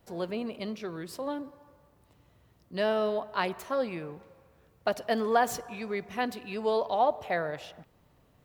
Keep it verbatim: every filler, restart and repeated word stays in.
living in Jerusalem? No, I tell you, but unless you repent, you will all perish.